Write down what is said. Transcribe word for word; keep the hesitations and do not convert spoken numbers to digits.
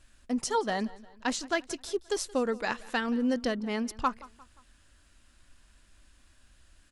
Until then, I should like to keep this photograph found in the dead man's pocket.